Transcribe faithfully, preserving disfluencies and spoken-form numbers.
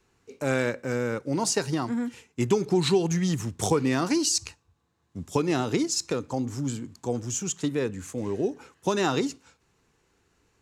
euh, euh, on n'en sait rien. Mmh. Et donc aujourd'hui, vous prenez un risque. Vous prenez un risque quand vous, quand vous souscrivez à du fonds euro. Prenez un risque.